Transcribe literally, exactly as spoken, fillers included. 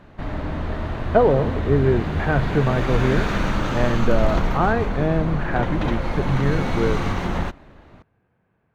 Hello, it is Pastor Michael here, and uh, I am happy to be sitting here with